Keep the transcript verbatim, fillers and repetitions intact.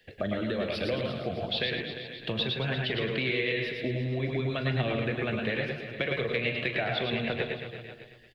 Español de Barcelona, con José. Entonces, pues Ancelotti es un muy buen manejador de planteles, pero creo que en este caso, en esta